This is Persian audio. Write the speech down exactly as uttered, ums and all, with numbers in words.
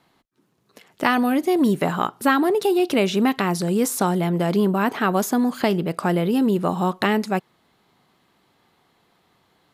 در مورد میوه ها، زمانی که یک رژیم غذایی سالم داریم باید حواسمون خیلی به کالری میوه ها، قند و